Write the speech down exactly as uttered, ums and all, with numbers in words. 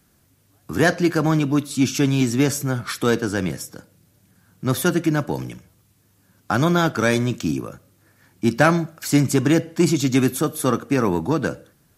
Вряд ли кому-нибудь еще неизвестно, что это за место. Но все-таки напомним. Оно на окраине Киева. И там в сентябре тысяча девятьсот сорок первого года